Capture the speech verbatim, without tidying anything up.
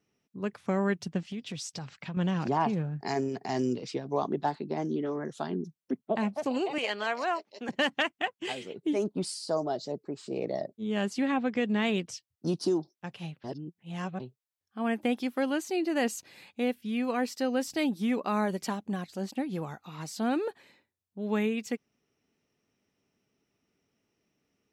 look forward to the future stuff coming out. Yeah. Too. And and if you ever want me back again, you know where to find me. Absolutely. And I will. Thank you so much. I appreciate it. Yes. You have a good night. You too. Okay. Yeah. Bye. I want to thank you for listening to this. If you are still listening, you are the top-notch listener. You are awesome. Way to